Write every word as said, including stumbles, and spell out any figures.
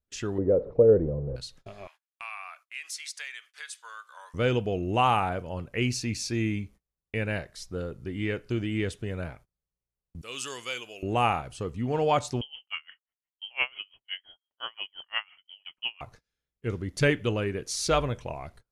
sure we got clarity on this. Uh, uh, N C State and Pittsburgh are available live on A C C N X, the the through the E S P N app. Those are available live. So if you want to watch the, it'll be tape delayed at seven o'clock